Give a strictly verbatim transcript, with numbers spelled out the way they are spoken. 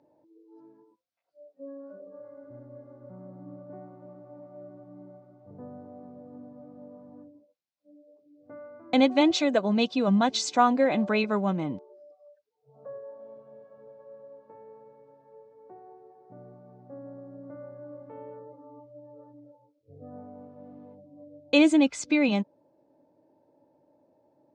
An adventure that will make you a much stronger and braver woman. It is an experience